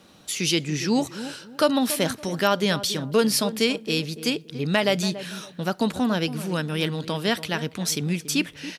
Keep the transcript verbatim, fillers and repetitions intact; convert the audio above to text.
Sujet du jour, comment faire pour garder un pied en bonne santé et éviter les maladies? On va comprendre avec vous, hein, Muriel Montanvert, que la réponse est multiple.